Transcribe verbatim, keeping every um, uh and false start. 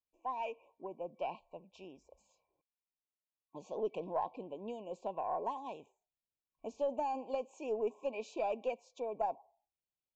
with the death of Jesus. And so we can walk in the newness of our life. And so then, let's see, we finish here. I get stirred up.